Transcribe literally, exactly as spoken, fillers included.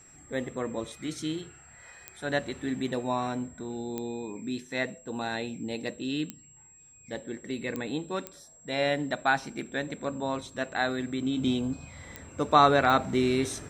twenty-four volts D C, so that it will be the one to be fed to my negative. That will trigger my inputs. Then the positive twenty-four volts that I will be needing to power up this